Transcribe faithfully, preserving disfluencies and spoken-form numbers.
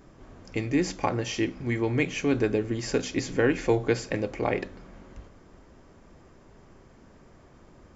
In this partnership we will make sure that the research is very focused and applied